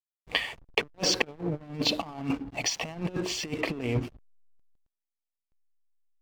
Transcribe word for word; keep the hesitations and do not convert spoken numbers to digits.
Carrasco went on extended sick leave.